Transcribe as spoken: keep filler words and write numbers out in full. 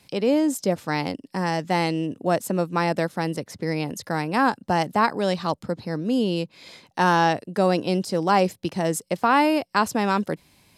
it is different uh, than what some of my other friends experienced growing up, but that really helped prepare me uh, going into life, because if I asked my mom for